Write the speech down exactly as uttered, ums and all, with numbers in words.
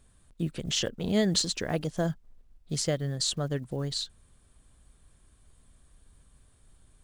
"You can shut me in, Sister Agatha," he said in a smothered voice.